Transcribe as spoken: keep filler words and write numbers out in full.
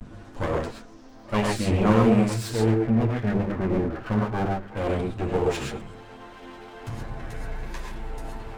Part I see no necessary connection between comfort and devotion.